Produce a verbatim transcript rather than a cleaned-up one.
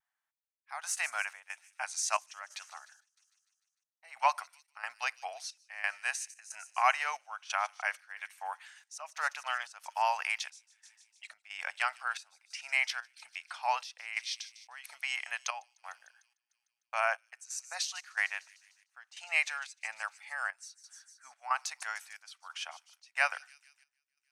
How to stay motivated as a self-directed learner. Hey, welcome. I'm Blake Bowles, and this is an audio workshop I've created for self-directed learners of all ages. You can be a young person, like a teenager, you can be college-aged, or you can be an adult learner. But it's especially created for teenagers and their parents who want to go through this workshop together.